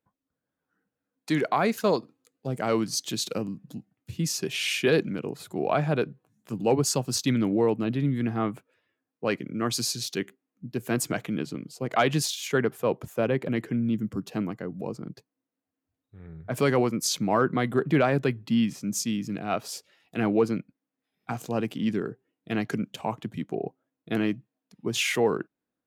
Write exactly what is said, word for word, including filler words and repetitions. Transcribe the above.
Dude, I felt like I was just a piece of shit in middle school. I had a, the lowest self-esteem in the world, and I didn't even have like narcissistic defense mechanisms. Like I just straight up felt pathetic, and I couldn't even pretend like I wasn't. Mm. I feel like I wasn't smart. My gra- dude, I had like D's and C's and F's, and I wasn't athletic either, and I couldn't talk to people, and I was short.